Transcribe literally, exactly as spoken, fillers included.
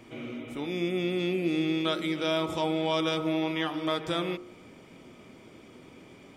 ثم إذا خوله نعمة